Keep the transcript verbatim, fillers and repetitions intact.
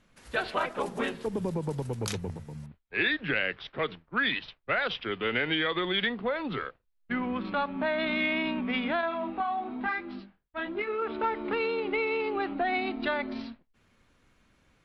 Just like a whiz. Ajax cuts grease faster than any other leading cleanser. You'll stop paying the elbow tax when you start cleaning with Ajax.